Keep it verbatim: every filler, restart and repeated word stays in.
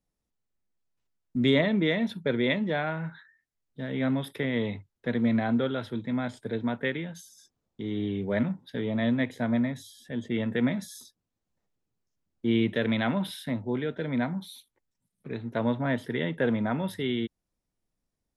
Bien, bien, súper bien. Ya, ya digamos que terminando las últimas tres materias y bueno, se vienen exámenes el siguiente mes y terminamos, en julio terminamos, presentamos maestría y terminamos.